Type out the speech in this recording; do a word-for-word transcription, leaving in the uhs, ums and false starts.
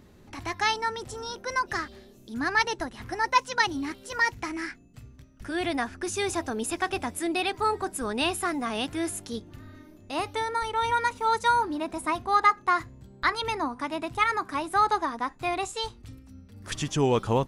戦いの道に行くのか、今までと逆の立場になっちまったな。クールな復讐者と見せかけたツンデレポンコツお姉さんだ。 エートゥー 好き。 エートゥー のいろいろな表情を見れて最高だった。アニメのおかげでキャラの解像度が上がって嬉しい。口調は変わっ